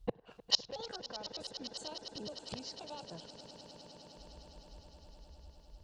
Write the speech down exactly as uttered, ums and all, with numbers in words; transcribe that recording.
Spilkarkers útsette yn it Fryske wetter.